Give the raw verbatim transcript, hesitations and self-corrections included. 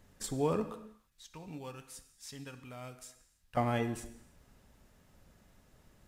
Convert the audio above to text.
work, stoneworks, cinder blocks, tiles,